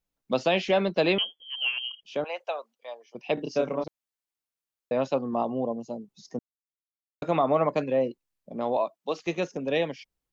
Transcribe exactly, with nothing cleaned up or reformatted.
بس انا مش فاهم انت ليه مش فاهم ليه انت يعني مش بتحب تسافر مثلا زي مثلا المعموره مثلا في اسكندريه. المعموره مكان رايق يعني. هو بص كده كده اسكندريه مش